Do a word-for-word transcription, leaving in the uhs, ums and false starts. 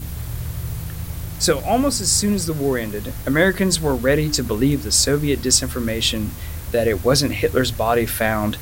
So almost as soon as the war ended, Americans were ready to believe the Soviet disinformation that it wasn't Hitler's body found